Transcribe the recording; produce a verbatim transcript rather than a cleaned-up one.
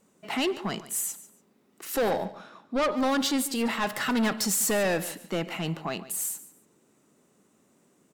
pain points? Four, what launches do you have coming up to serve their pain points?